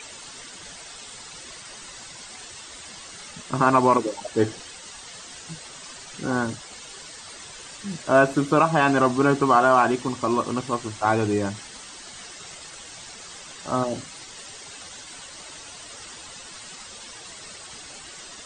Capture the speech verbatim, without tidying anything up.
انا برضه على فكره. آه. آه، بس بصراحه يعني ربنا يتوب عليا وعليكم ونخلص ونخلص من السعاده دي يعني. اه.